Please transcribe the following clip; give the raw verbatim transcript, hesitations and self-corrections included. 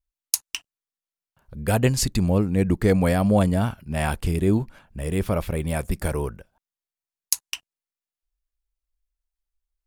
Garden City Mall nĩ nduka ĩmwe ya mwanya na ya kĩrĩu na ĩrĩ barabara-inĩ ya Thika Road.